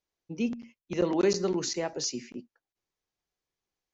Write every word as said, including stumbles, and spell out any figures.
Índic i de l'oest de l'Oceà Pacífic.